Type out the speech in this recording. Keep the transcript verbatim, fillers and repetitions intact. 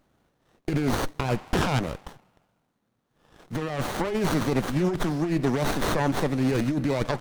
It is iconic. There are phrases that if you were to read the rest of Psalm seventy-eight, you would be like,